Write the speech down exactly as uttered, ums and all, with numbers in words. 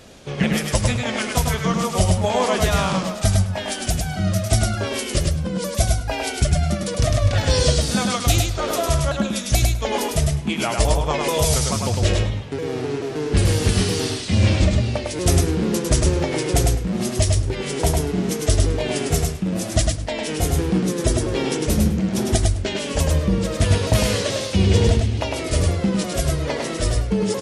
Que me toquen en el toque gordo como por allá. La blanquita toca el gritito y la gorda toca el pato.